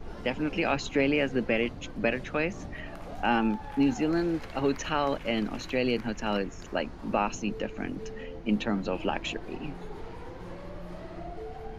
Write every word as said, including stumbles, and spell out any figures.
Definitely Australia is the better better choice. Um, New Zealand hotel and Australian hotel is like vastly different in terms of luxury.